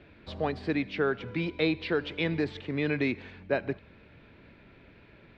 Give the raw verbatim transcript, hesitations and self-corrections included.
Point City Church be a church in this community, that the